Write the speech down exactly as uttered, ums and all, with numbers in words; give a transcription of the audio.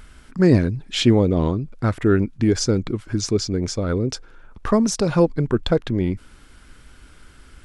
Man, she went on, after the assent of his listening silence, promised to help and protect me.